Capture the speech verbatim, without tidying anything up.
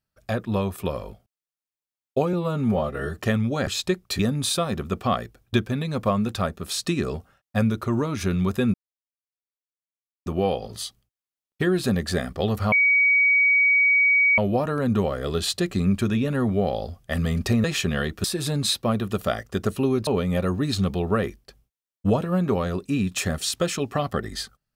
at low flow. Oil and water can wedge stick to the inside of the pipe depending upon the type of steel and the corrosion within the walls. Here is an example of how water and oil is sticking to the inner wall and maintain stationary position in spite of the fact that the fluid is flowing at a reasonable rate. Water and oil each have special properties,